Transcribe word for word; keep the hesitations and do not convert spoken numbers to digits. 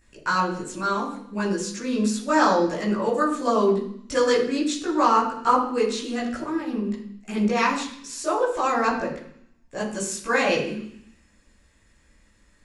out of his mouth when the stream swelled and overflowed till it reached the rock up which he had climbed, and dashed so far up it that the spray